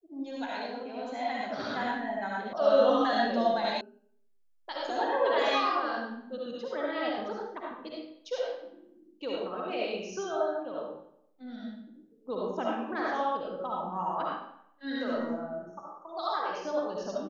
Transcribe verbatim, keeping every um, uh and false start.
Như vậy luôn, kiểu sẽ là đọc truyện tranh hay là đọc truyện cười luôn hay là ngồi bạn tại sở thích rất là hay mà từ từ trước đến nay là tớ rất thích đọc những cái chuyện kiểu nói về ngày xưa kiểu ừ. kiểu một phần cũng là do kiểu tớ tò mò ấy ừ. kiểu uh, không, không rõ là ngày xưa mọi người sống